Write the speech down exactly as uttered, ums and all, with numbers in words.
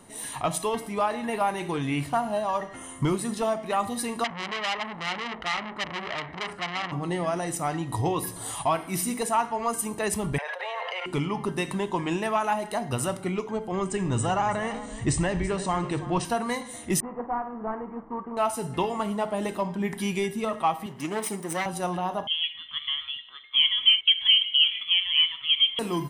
आशुतोष तिवारी ने गाने को लिखा है और म्यूजिक जो है प्रियांशु सिंह का होने वाला है। गाने में काम कर रही एक्ट्रेस का नाम होने वाला ईशानी घोष और इसी के साथ पवन सिंह का इसमें एक लुक देखने को मिलने वाला है। क्या गजब के लुक में पवन सिंह नजर आ रहे हैं इस नए वीडियो सॉन्ग के पोस्टर में। इसी के साथ इस गाने की शूटिंग आज से दो महीना पहले कंप्लीट की गई थी और काफी दिनों से इंतजार चल रहा था। लोग